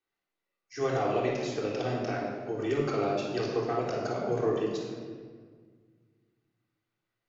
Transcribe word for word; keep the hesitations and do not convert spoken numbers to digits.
Jo anava a l'habitació de tant en tant, obria el calaix i el tornava a tancar horrorit.